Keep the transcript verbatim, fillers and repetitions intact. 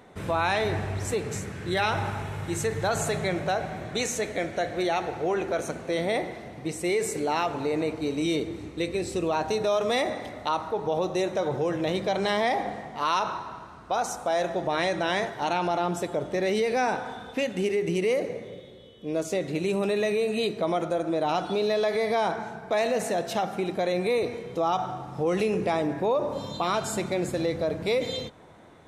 Five six, या इसे दस सेकेंड तक, बीस सेकेंड तक भी आप होल्ड कर सकते हैं विशेष लाभ लेने के लिए। लेकिन शुरुआती दौर में आपको बहुत देर तक होल्ड नहीं करना है। आप बस पैर को बाएं दाएं आराम आराम से करते रहिएगा। फिर धीरे धीरे नसें ढीली होने लगेंगी, कमर दर्द में राहत मिलने लगेगा, पहले से अच्छा फील करेंगे। तो आप होल्डिंग टाइम को पाँच सेकंड से लेकर के